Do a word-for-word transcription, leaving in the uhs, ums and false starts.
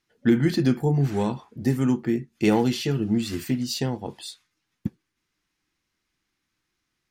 Le but est de promouvoir, développer et enrichir le musée Félicien Rops.